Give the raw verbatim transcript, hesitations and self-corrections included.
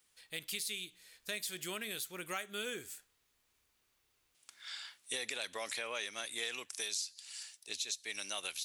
And Kissy, thanks for joining us. What a great move. Yeah, g'day, Bronk. How are you, mate? Yeah, look, there's there's just been another